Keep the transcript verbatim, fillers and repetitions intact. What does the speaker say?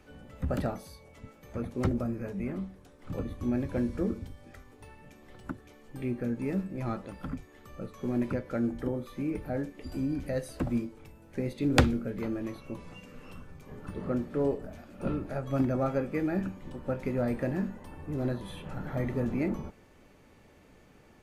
पचास, और इसको मैंने बंद कर दिया और इसको मैंने कंट्रोल डी कर दिया यहाँ तक, और इसको मैंने क्या control C alt E S B fest इन वैल्यू कर दिया मैंने इसको। तो कंट्रोल एफ वन दबा करके मैं ऊपर के जो आइकन है ये मैंने हाइड कर दिए।